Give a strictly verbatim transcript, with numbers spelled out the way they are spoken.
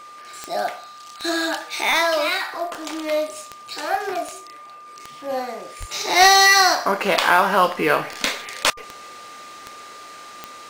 So, help. Can't open this Thomas first. Help. Okay, I'll help you.